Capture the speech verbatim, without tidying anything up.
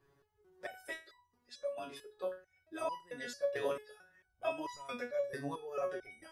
Perfecto, exclamó el inspector. La orden es categórica. Vamos a atacar de nuevo a la pequeña.